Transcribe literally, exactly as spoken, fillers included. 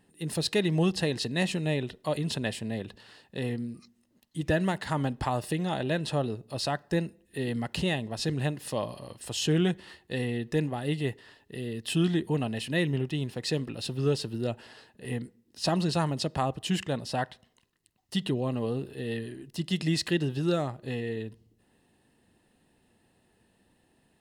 en forskellig modtagelse nationalt og internationalt. Øhm, I Danmark har man peget fingre af landsholdet og sagt, at den øh, markering var simpelthen for, for sølle. Øh, den var ikke øh, tydelig under nationalmelodien for eksempel, osv. osv. Øh, samtidig så har man så peget på Tyskland og sagt, de gjorde noget. Øh, de gik lige skridtet videre. Øh,